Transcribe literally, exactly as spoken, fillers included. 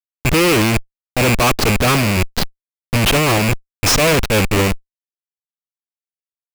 Billy had a box of dominoes, and John a solitaire board.